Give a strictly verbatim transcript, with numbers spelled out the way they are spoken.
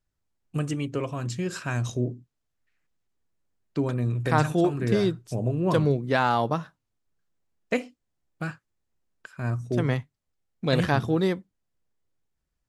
มันจะมีตัวละครชื่อคาคุตัวหนึ่งเป็นช่างคาคุซ่อมเรือที่หัวม่วงจมูกยาวปะๆเอ๊ะปะคาคุใช่ไหมเหมือนอันนี้ผมคาคุนี่